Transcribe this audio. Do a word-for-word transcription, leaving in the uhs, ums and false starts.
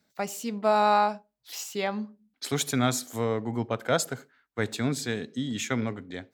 Спасибо всем. Слушайте нас в Google подкастах, в iTunes и еще много где.